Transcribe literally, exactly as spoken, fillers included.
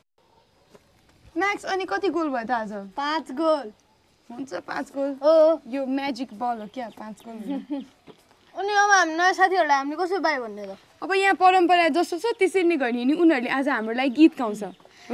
Max अनि कति गोल भयो त आज पाँच गोल हुन्छ पाँच गोल हो यो म्याजिक बल हो क्या पाँच गोल अनि अब हामी नयाँ साथीहरुलाई हामीले कसरी बाइ भन्ने त अब यहाँ परम्परा जस्तो छ त्यसरी नै गर्ने नि उनीहरुले आज हाम्रो लागि गीत गाउँछ